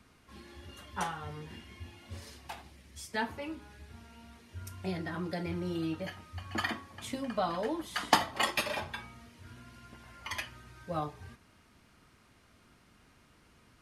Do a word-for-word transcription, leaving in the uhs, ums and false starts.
um, stuffing. And I'm going to need two bowls. Well,